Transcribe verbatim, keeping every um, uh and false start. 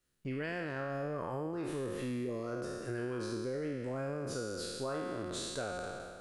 He ran, however, only for a few yards, and there was the very violence of his flight which stuck.